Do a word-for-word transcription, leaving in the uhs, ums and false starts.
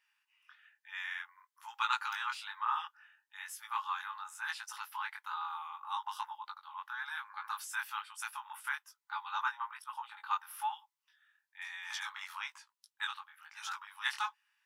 והוא בנה קריירה שלמה סביב הרעיון הזה שצריך לפרק את הארבע חברות הגדולות האלה. הוא כתב ספר שהוא ספר מופת, גם עליו אני ממליץ בחום שנקרא The Four. יש גם בעברית? אין אותו בעברית. יש לו בעברית? יש לו?